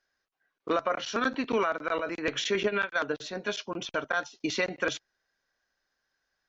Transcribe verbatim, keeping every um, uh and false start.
La persona titular de la Direcció General de Centres Concertats i Centres